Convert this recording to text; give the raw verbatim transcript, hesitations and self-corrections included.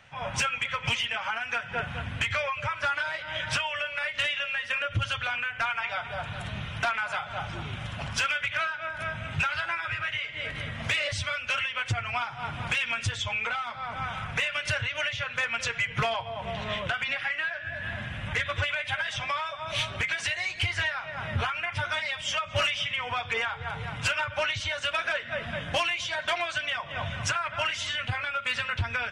जों बेखौ बुजिनो हानांगोन बेखौ ओंखाम जानाय जौ लोंनाय दै लोंनायजोंनो फोजोबलांनो दा नागा दा नाजा जोङो बेखौ नाजानाङा बेबायदि बे एसेबां गोरलै बाथ्रा नङा बे मोनसे संग्राम बे मोनसे रिभलिउसन बे मोनसे बिप्लब दा बेनिखायनो बेबो फैबाय थानाय समाव बेखौ जेरैखि जाया लांनो थाखाय एबसुआ पलिसिनि अभाब गैया जोंहा पलिसिया जोबाखै पलिसिया दङ जोंनियाव जा पलिसिजों थांनांगौ बेजोंनो थांगोन